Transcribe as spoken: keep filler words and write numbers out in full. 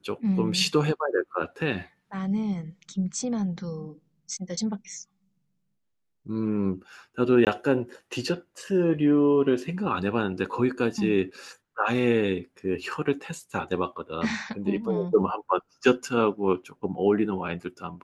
조금 음, 시도해봐야 될 것 같아. 나는 김치만두 진짜 신박했어. 음, 나도 약간 디저트류를 생각 안 해봤는데 응, 거기까지 나의 그 혀를 테스트 안 해봤거든. 근데 응, 이번에 응. 좀 한번 디저트하고 조금 어울리는 와인들도 한번